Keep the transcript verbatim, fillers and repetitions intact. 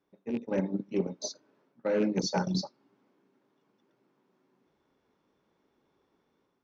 hill climbing events, driving a Samsung.